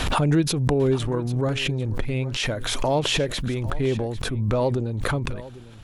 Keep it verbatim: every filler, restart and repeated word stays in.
Hundreds of boys were rushing in paying checks, all checks being payable to Belden and Company.